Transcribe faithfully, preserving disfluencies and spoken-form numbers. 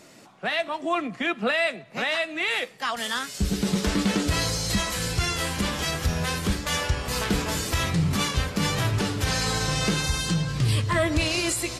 เพลงของคุณคือเพลงเพลงนี้เก่าหน่อยนะ